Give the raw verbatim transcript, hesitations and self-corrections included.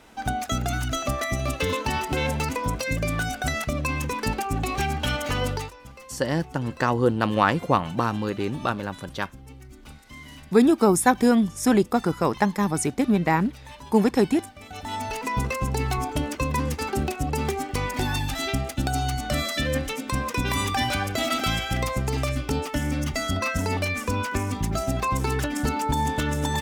sẽ tăng cao hơn năm ngoái khoảng ba mươi đến ba mươi lăm phần trăm. Với nhu cầu giao thương, du lịch qua cửa khẩu tăng cao vào dịp Tết Nguyên đán, cùng với thời tiết